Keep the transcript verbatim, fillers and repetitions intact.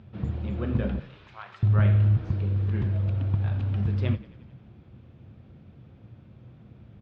a window that he tried to break to get through. Um, his attempt